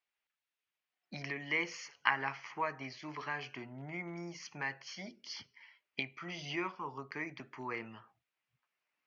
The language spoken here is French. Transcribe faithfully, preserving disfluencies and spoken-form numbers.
Il laisse à la fois des ouvrages de numismatique et plusieurs recueils de poèmes.